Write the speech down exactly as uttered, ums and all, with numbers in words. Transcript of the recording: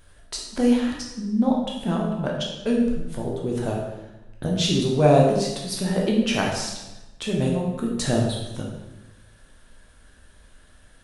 They had not found much open fault with her, and she was aware that it was for her interest to remain on good terms with them.